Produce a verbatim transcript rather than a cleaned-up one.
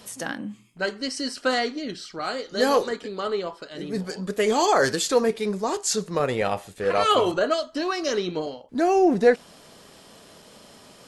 it's done. Like, this is fair use, right? They're no, not making money off it anymore. But, but they are. They're still making lots of money off of it. No, of... they're not doing anymore. No, they're...